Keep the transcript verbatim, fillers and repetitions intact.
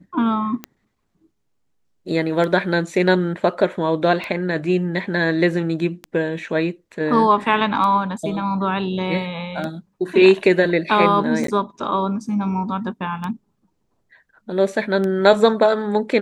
اه. يعني برضه احنا نسينا نفكر في موضوع الحنة دي، ان احنا لازم نجيب شوية اه هو فعلا اه نسينا موضوع ال اه ال- كوفيه كده اه للحنة يعني. بالظبط، اه نسينا الموضوع ده فعلا. خلاص احنا ننظم بقى، ممكن